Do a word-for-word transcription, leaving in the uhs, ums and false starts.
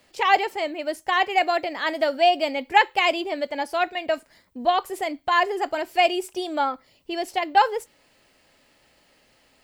charge of him. He was carted about in another wagon. A truck carried him with an assortment of boxes and parcels upon a ferry steamer. He was tugged off the